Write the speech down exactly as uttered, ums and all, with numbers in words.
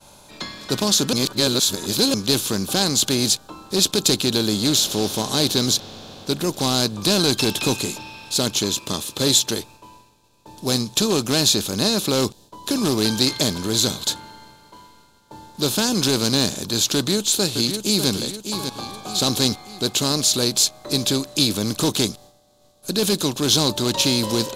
The possibility of different fan speeds is particularly useful for items that require delicate cooking, such as puff pastry, when too aggressive an airflow can ruin the end result. The fan-driven air distributes the heat evenly, something that translates into even cooking, a difficult result to achieve with